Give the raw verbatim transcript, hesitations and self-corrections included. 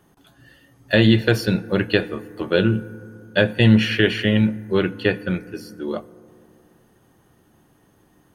Ay ifassen ur kkateɣ ṭṭbel, a timeccacin ur kkatemt zzedwa.